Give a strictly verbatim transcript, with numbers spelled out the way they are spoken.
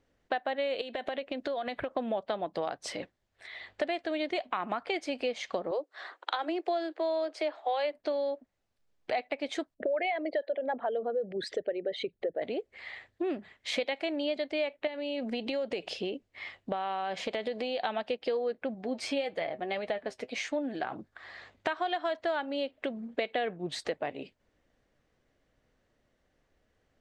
ব্যাপারে এই ব্যাপারে কিন্তু অনেক রকম মতামতও আছে। তবে তুমি যদি আমাকে জিজ্ঞেস করো, আমি বলবো যে হয়তো একটা কিছু পড়ে আমি যতটা না ভালোভাবে বুঝতে পারি বা শিখতে পারি, হুম, সেটাকে নিয়ে যদি একটা আমি ভিডিও দেখি, বা সেটা যদি আমাকে কেউ একটু বুঝিয়ে দেয়, মানে আমি তার কাছ থেকে শুনলাম, তাহলে হয়তো আমি একটু বেটার বুঝতে পারি।